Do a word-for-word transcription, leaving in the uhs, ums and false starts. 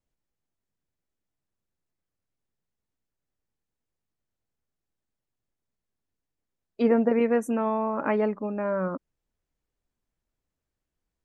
¿Y dónde vives no hay alguna?